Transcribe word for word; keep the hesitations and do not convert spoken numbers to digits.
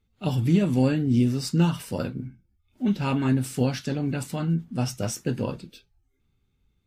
Auch wir wollen Jesus nachfolgen und haben eine Vorstellung davon, was das bedeutet.